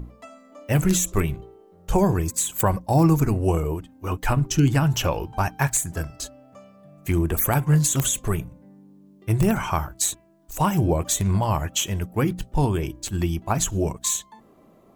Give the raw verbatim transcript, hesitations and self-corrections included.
Every spring, tourists from all over the world will come to Yangzhou by accident, feel the fragrance of spring. In their hearts, fireworks in March and the great poet Li Bai's works